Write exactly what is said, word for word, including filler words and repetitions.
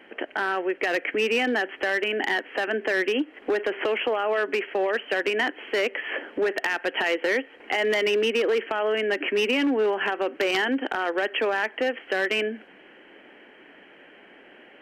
Uh, we've got a comedian that's starting at seven thirty with a social hour before starting at six with appetizers. And then immediately following the comedian, we will have a band, uh, Retroactive, starting